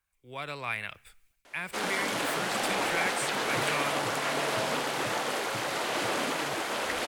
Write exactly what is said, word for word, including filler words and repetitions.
What a lineup. After hearing the first two tracks, I thought...